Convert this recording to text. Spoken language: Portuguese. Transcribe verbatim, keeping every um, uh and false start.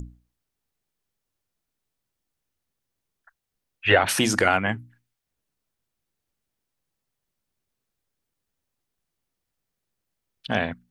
Já fisgar, né? É.